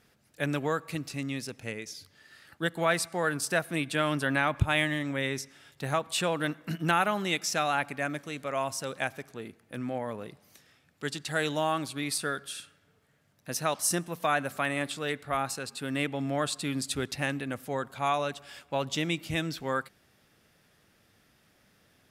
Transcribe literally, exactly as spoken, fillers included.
and the work continues apace. Rick Weisbord and Stephanie Jones are now pioneering ways to help children not only excel academically, but also ethically and morally. Bridget Terry Long's research has helped simplify the financial aid process to enable more students to attend and afford college, while Jimmy Kim's work